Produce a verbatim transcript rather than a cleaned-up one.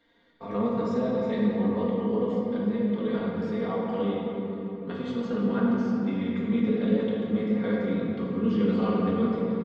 الأهرامات نفسها بتلاقي الممرات والغرف مبنية بطريقة هندسية عبقرية، مفيش مثلا مهندس لكمية الآلات وكمية الحاجات التكنولوجيا اللي ظهرت دلوقتي.